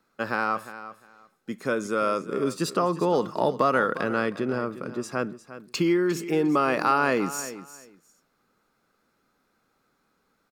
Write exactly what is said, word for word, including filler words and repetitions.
and a half because uh, it was just all gold, all butter, and I didn't have. I just had tears in my eyes.